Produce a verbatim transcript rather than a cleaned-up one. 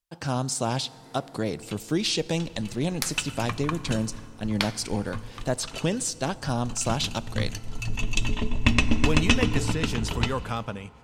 com slash upgrade for free shipping and three sixty-five day returns on your next order. That's quince.com slash upgrade. When you make decisions for your company,